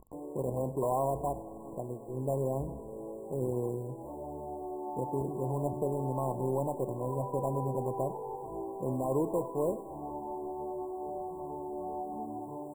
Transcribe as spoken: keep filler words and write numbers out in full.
por ejemplo Avatar, la leyenda de Aang, eh, es decir, es una serie animada muy buena, pero no iba a ser anime como tal. El Naruto fue